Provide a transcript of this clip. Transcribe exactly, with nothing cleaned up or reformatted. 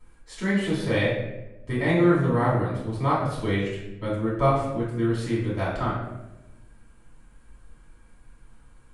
Strange to say, the anger of the Radwans was not assuaged by the rebuff which they received at that time.